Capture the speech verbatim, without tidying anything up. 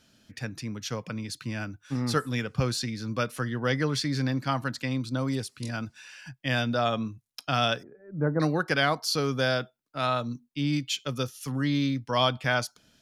ten team would show up on E S P N, mm. certainly in the postseason, but for your regular season in conference games, no E S P N. And um, uh, they're going to work it out so that um, each of the three broadcast